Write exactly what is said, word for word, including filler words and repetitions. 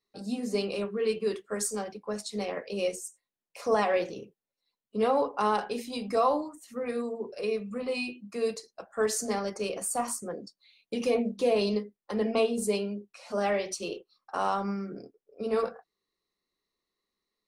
using a really good personality questionnaire is clarity. You know, uh, if you go through a really good personality assessment, you can gain an amazing clarity. Um, you know,